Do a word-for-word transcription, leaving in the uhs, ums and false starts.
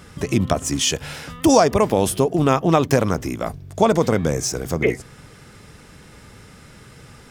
impazzisce. Tu hai proposto una, un'alternativa. Quale potrebbe essere, Fabrizio?